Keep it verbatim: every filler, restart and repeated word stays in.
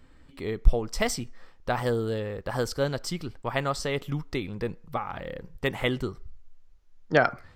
øh, Paul Tassi, der havde, øh, der havde skrevet en artikel, hvor han også sagde, at loot-delen, den, var, øh, den haltede. Ja.